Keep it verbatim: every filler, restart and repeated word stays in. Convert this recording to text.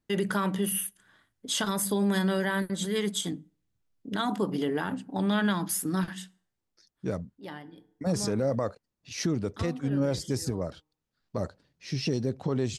Ve bir kampüs şanslı olmayan öğrenciler için ne yapabilirler? Onlar ne yapsınlar? Ya Yani ama mesela bak, şurada TED Ankara Üniversitesi var. mezunu. Bak şu şeyde kolej